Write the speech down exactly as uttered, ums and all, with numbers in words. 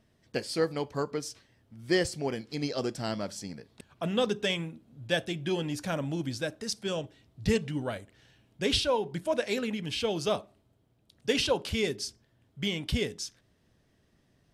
that serve no purpose, this more than any other time I've seen it. Another thing that they do in these kind of movies that this film did do right, they show, before the alien even shows up, they show kids being kids.